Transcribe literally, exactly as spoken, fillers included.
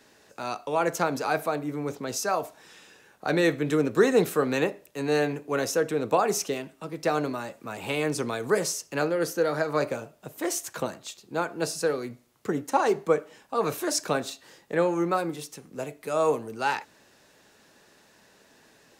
Uh, a lot of times I find even with myself, I may have been doing the breathing for a minute, and then when I start doing the body scan, I'll get down to my, my hands or my wrists, and I'll notice that I'll have like a, a fist clenched. Not necessarily pretty tight, but I'll have a fist clenched, and it will remind me just to let it go and relax.